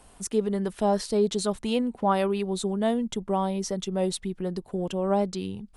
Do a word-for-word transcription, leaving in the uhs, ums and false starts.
As given in the first stages of the inquiry was all known to Bryce and to most people in the court already.